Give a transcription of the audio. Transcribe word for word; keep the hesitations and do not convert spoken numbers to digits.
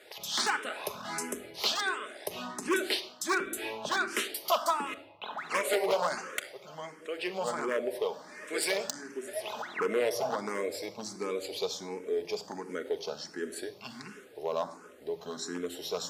Shut up! Você não vai tranquillement frère. Mon frère. Posé. Mais moi ensemble c'est président de l'association Just Promote My Culture H P M C. Voilà. Donc c'est une association